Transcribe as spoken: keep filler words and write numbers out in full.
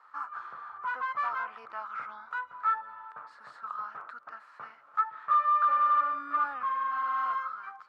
de parler d'argent, ce sera tout à fait comme à la radio.